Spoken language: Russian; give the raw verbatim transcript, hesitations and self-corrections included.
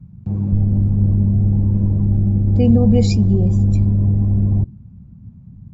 Ты любишь есть.